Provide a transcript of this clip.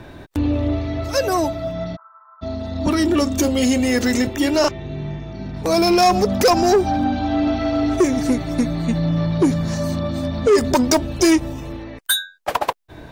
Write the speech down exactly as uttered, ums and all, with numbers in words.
Ano? Marinlod kami hinirilip yan na. Malalamot ka mo. Ay, pagkapti.